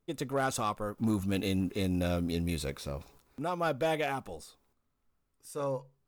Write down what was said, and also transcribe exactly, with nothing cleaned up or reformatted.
into grasshopper movement in in um, in music. So not my bag of apples. So